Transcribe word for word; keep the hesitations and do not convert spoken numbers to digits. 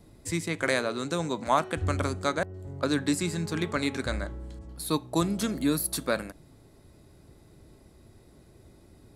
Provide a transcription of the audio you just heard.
டிசீஸே கிடையாது. அது வந்து அவங்க மார்க்கெட் பண்ணுறதுக்காக அது டிசீஸ்ன்னு சொல்லி பண்ணிகிட்ருக்காங்க. ஸோ கொஞ்சம் யோசிச்சு பாருங்கள்.